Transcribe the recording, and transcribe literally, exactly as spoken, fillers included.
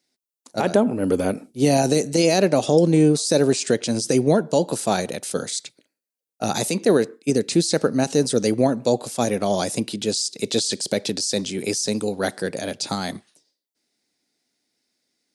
Uh, I don't remember that. Yeah, they, they added a whole new set of restrictions. They weren't bulkified at first. Uh, I think there were either two separate methods or they weren't bulkified at all. I think you just it just expected to send you a single record at a time.